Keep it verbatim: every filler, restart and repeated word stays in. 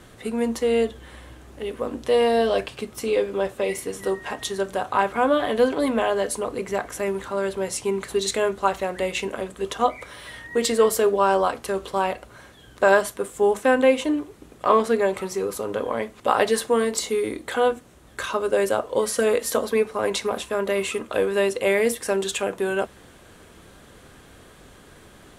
pigmented. And one there, like you could see over my face there's little patches of that eye primer, and it doesn't really matter that it's not the exact same colour as my skin because we're just going to apply foundation over the top, which is also why I like to apply it first before foundation. I'm also going to conceal this on, don't worry, but I just wanted to kind of cover those up. Also, it stops me applying too much foundation over those areas because I'm just trying to build it up.